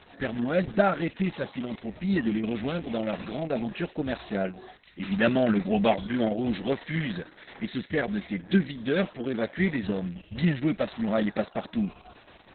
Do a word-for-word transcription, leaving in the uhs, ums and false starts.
Spermoès d'arrêter sa philanthropie et de les rejoindre dans leur grande aventure commerciale. Évidemment, le gros barbu en rouge refuse et se sert de ses deux videurs pour évacuer les hommes. Bien joué Passe-Muraille et Passe-Partout.